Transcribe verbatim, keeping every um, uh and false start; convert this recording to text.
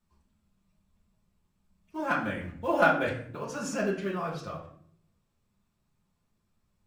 What that mean? What that mean? What's a sedentary lifestyle?